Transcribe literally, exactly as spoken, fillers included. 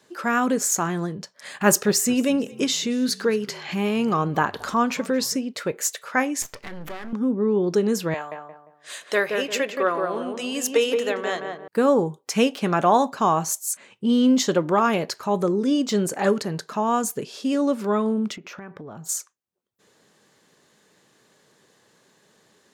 crowd is silent, as perceiving issues great hang on that controversy twixt Christ and them who ruled in Israel. Their, their hatred, hatred grown, these bade their men, go, take him at all costs, e'en should a riot call the legions out and cause the heel of Rome to trample us.